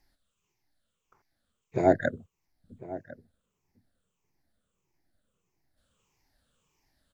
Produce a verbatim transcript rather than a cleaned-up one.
क्या करें, क्या करें।